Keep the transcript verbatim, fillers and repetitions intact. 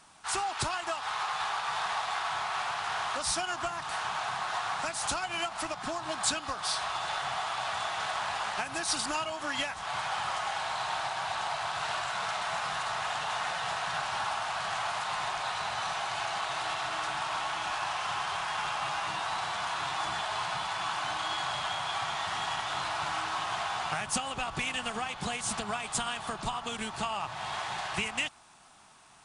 It's all tied up. The center back has tied it up for the Portland Timbers. And this is not over yet. It's all about being in the right place at the right time for Pa Modou Kah. The initial